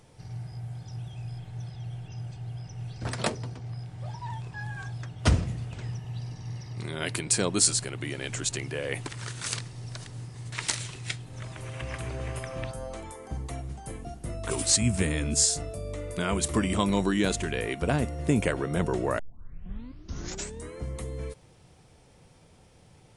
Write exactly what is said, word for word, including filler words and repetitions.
I can tell this is going to be an interesting day. Go see Vince. I was pretty hungover yesterday, but I think I remember where I